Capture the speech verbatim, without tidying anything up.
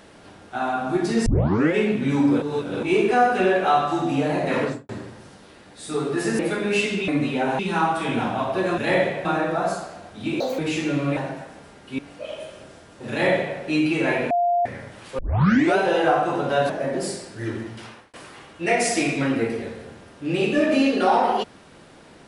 which is red blue color. A का colour आपको दिया है that is blue. So this is information being दिया है यहाँ till now. अब तक हम red हमारे पास ये information उन्होंने कि red A के right blue का कलर आपको पता है that is blue. Next statement देखिए. Neither D nor E